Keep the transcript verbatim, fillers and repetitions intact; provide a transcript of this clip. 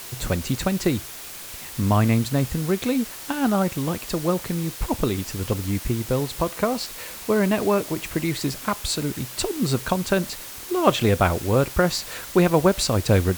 twenty twenty. My name's Nathan Wrigley, and I'd like to welcome you properly to the W P Builds podcast. We're a network which produces absolutely tons of content, largely about WordPress. We have a website over at